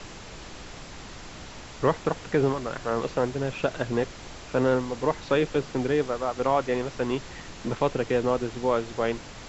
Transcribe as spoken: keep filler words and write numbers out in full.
رحت رحت كذا مرة. احنا اصلا عندنا شقة هناك، فانا لما بروح صيف في اسكندرية بقى بقعد يعني مثلا ايه بفترة كده، بنقعد اسبوع اسبوعين.